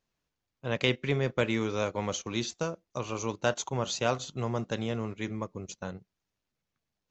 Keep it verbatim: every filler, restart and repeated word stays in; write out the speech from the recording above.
En aquell primer període com a solista, els resultats comercials no mantenien un ritme constant.